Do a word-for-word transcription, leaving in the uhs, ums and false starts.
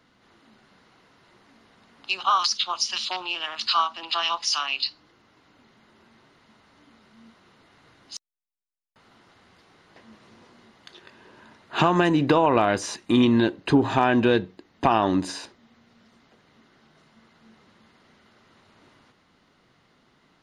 You asked what's the formula of carbon dioxide. How many dollars in two hundred pounds?